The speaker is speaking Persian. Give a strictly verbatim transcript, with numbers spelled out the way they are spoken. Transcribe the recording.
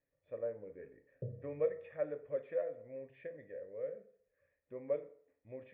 مثلا این مدلی دنبال کله پاچه از مورچه میگه دنبال مورچه